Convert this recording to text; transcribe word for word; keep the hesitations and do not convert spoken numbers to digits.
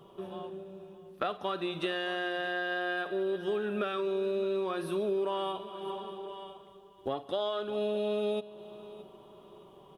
فقد جاءوا ظلما وزورا وقالوا